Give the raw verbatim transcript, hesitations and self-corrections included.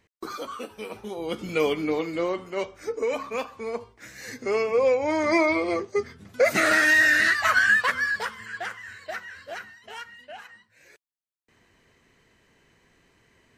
Oh, no, no, no, no.